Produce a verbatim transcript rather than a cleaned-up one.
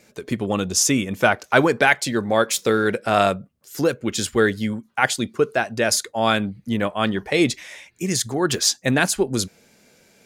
that people wanted to see. In fact, I went back to your March third uh, flip, which is where you actually put that desk on, you know, on your page. It is gorgeous. And that's what was